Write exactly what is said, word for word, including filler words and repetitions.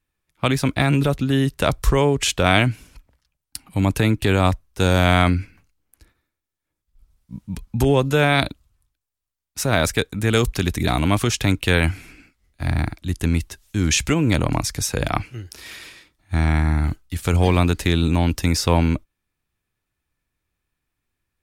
har liksom ändrat lite approach där. Om man tänker att eh, b- både så här, jag ska dela upp det lite grann. Om man först tänker eh, lite mitt ursprung eller vad man ska säga. Mm. Eh, i förhållande till någonting som